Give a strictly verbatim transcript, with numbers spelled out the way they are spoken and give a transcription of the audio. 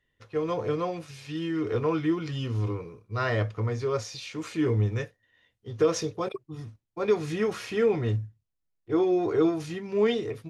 Porque eu não, eu não vi, eu não li o livro na época, mas eu assisti o filme, né? Então, assim, quando, eu- quando eu vi o filme, eu, eu vi muito.